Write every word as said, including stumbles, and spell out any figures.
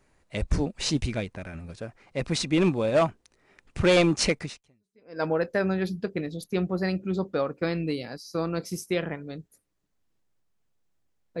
에프씨비가 있다라는 거죠. 에프씨비는 뭐예요? 프레임 체크 시키는. El amor eterno yo siento que en esos tiempos era incluso peor que hoy en día. Eso no existía realmente.